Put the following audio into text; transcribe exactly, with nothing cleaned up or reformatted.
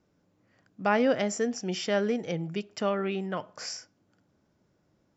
Bio Essence Michelin and Victorinox